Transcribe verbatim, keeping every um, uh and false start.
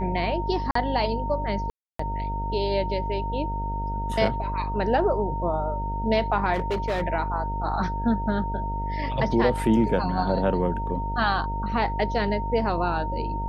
करना है कि हर लाइन को महसूस करना है कि जैसे कि मैं अच्छा। पहाड़ मतलब अ, मैं पहाड़ पे चढ़ रहा था हाँ, पूरा अचानक फील से करना है हवा आ हर हर गई। वर्ड को। हाँ, ह- अचानक से हवा आ गई,